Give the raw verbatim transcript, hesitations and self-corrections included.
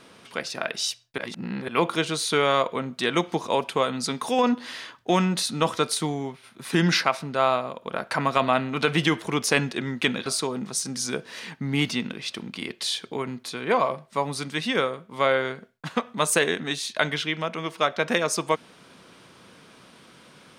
Sprecher. Ich bin Dialogregisseur und Dialogbuchautor im Synchron und noch dazu Filmschaffender oder Kameramann oder Videoproduzent im generell so, was in diese Medienrichtung geht. Und äh, ja, warum sind wir hier? Weil Marcel mich angeschrieben hat und gefragt hat, hey, hast du Bock